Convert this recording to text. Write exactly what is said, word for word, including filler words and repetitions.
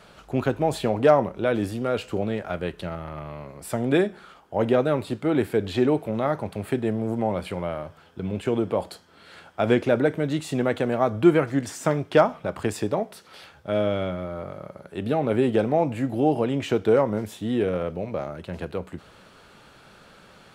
Concrètement, si on regarde là les images tournées avec un cinq D, regardez un petit peu l'effet de gélo qu'on a quand on fait des mouvements là sur la, la monture de porte. Avec la Blackmagic Cinema Camera deux virgule cinq K, la précédente, euh, eh bien on avait également du gros rolling shutter, même si, euh, bon, bah, avec un capteur plus...